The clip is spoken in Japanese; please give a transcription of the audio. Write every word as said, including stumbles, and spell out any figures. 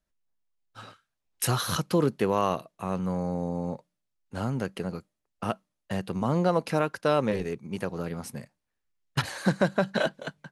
ザッハトルテは、あのーなんだっけ、なんか、あ、えっと、漫画のキャラクター名で見たことありますね。